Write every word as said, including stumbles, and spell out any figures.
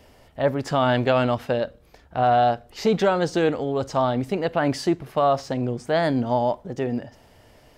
every time going off it. Uh, you see drummers doing it all the time. You think they're playing super fast singles. They're not. They're doing this.